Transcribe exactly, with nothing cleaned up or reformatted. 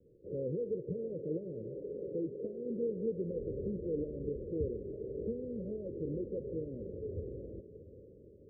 Uh, he'll get a pass around. They find their rhythm of the people around this quarter. Trying hard to make up ground.